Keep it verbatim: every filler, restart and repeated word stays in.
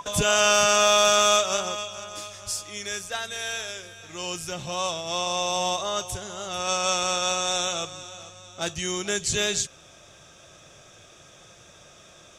سینه زن روزه هاتم مدیون چشم